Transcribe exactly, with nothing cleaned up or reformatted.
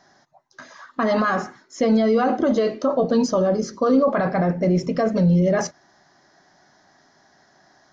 Además, se añadió al proyecto OpenSolaris código para características venideras